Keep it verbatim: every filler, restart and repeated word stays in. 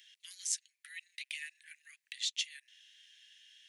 Mollison grinned again and rubbed his chin.